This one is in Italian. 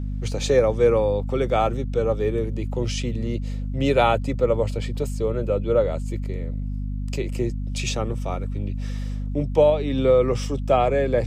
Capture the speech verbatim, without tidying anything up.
questa sera, ovvero collegarvi per avere dei consigli mirati per la vostra situazione da due ragazzi che, che, che ci sanno fare, quindi un po' il, lo sfruttare